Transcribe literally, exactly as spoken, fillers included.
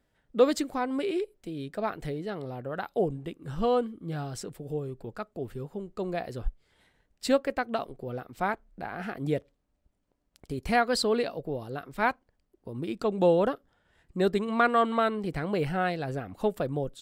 Đối với chứng khoán Mỹ thì các bạn thấy rằng là nó đã ổn định hơn nhờ sự phục hồi của các cổ phiếu không công nghệ rồi. Trước cái tác động của lạm phát đã hạ nhiệt thì theo cái số liệu của lạm phát của Mỹ công bố đó, nếu tính month on month thì tháng mười hai là giảm không phẩy một